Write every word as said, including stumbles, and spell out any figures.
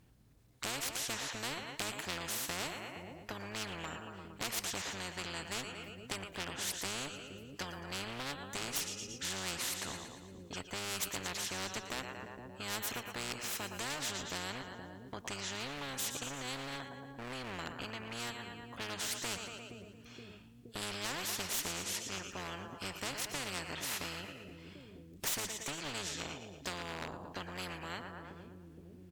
Έσψαχνε, έκλωσε το νήμα. Έσψαχνε δηλαδή την κλωστή, το νήμα της ζωής του. Γιατί στην αρχαιότητα οι άνθρωποι φαντάζονταν ότι η ζωή μας είναι ένα νήμα, είναι μια κλωστή. Η Λάχεσης, λοιπόν, η δεύτερη αδερφή, ξετύλιγε το, το νήμα